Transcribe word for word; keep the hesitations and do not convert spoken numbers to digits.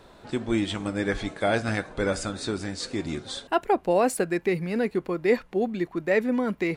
contribuir de maneira eficaz na recuperação de seus entes queridos. A proposta determina que o poder público deve manter